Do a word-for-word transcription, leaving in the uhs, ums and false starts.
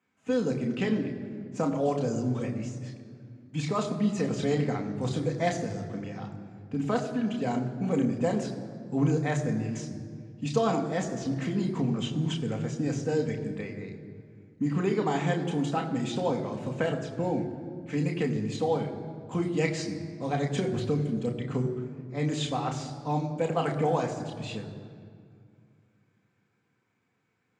fed og genkendelig, samt overdrevet urealistisk. Vi skal også forbi Teater Svalegangen, hvor Sylvia Asta havde premiere. Den første filmstjerne, hun var nemlig dansk, og hun hed Asta Nielsen. Historien om Asta som kvindeikon og skuespiller fascinerer stadigvæk den dag i dag. Min kollega Maja Hall tog en snak med historiker og forfatter til bogen, Kvindekendt en historie, Kryg Jackson og redaktør på stumfilm punktum d k, Anne Schwartz, om hvad det var, der gjorde Asta speciel.